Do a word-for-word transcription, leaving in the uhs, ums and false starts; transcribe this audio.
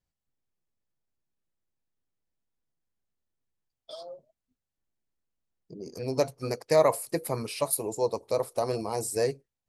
يعني نقدر انك تعرف تفهم الشخص اللي قصادك، تعرف تتعامل معاه ازاي.